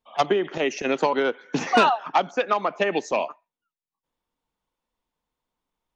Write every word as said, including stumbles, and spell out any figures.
I'm being patient. It's all good. Oh. I'm sitting on my table saw.